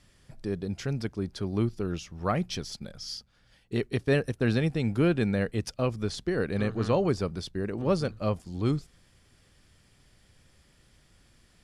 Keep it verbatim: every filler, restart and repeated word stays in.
did intrinsically to Luther's righteousness. If if, there, if there's anything good in there, it's of the Spirit, and mm-hmm. it was always of the Spirit. It wasn't of Luther.